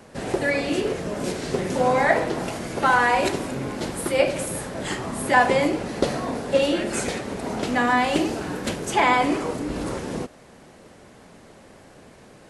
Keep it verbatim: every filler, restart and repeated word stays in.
three, four, five, six, seven, eight, nine, ten.